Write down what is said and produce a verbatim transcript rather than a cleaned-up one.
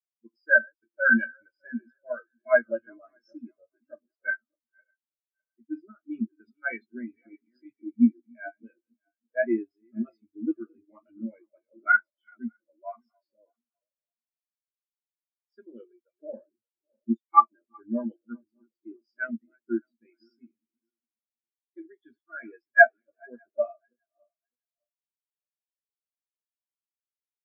except the clarinet can ascend as far as five ledger line C above the treble stem. It does not mean that this highest range may be safely used ad lib, that is, unless you deliberately want a noise like the last shriek of a lost soul. Similarly, the horn, whose top note for normal purposes is sounding third space C, can reach as high as F a fourth above.